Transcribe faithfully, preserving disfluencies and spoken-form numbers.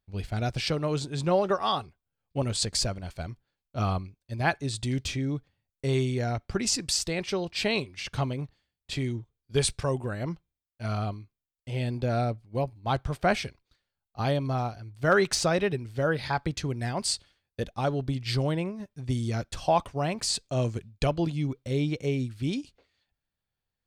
We found out the show knows is no longer on one oh six point seven F M, um, and that is due to a uh, pretty substantial change coming to this program um, and, uh, well, my profession. I am uh, I'm very excited and very happy to announce that I will be joining the uh, talk ranks of W A A V.